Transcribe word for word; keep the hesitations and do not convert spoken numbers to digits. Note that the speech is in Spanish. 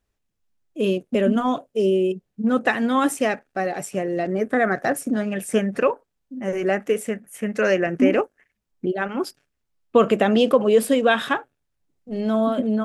eh, pero no, eh, no, ta- no hacia, para, hacia la net para matar, sino en el centro, adelante, ce- centro delantero, digamos, porque también como yo soy baja, no, no